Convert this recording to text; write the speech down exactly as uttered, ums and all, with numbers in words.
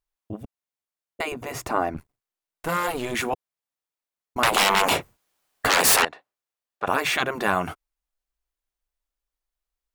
What did you say this time? The usual. My God, I said, but I shut him down.